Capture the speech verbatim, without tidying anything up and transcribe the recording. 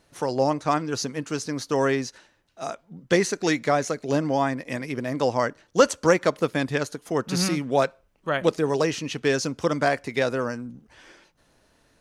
for a long time. There's some interesting stories. Uh, basically, guys like Len Wein and even Englehart, let's break up the Fantastic Four to mm-hmm. see what right. what their relationship is and put them back together. And